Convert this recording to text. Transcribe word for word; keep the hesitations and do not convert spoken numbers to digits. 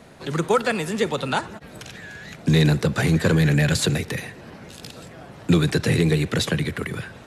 ఇప్పుడు కోర్టు దాన్ని నిజం చేయబోతుందా? నేనంత భయంకరమైన నేరస్తున్నైతే నువ్వెంత ధైర్యంగా ఈ ప్రశ్న అడిగేటోడివా?